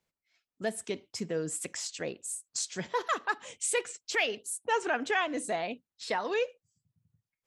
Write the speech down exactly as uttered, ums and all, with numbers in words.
let's get to those six traits. Six traits. That's what I'm trying to say. Shall we?